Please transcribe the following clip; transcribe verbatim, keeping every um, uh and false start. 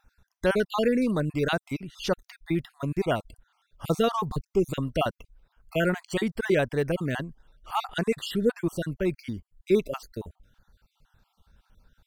तळतारिणी मंदिरातील शक्तीपीठ मंदिरात हजारो भक्त जमतात, कारण चैत्र यात्रेदरम्यान हा अनेक शुभ दिवसांपैकी एक असतो.